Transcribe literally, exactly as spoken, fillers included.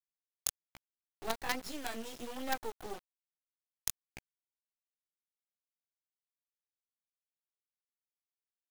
Wakanjinani imunya koko